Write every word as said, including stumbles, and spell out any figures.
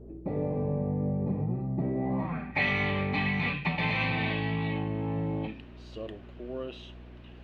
Subtle chorus.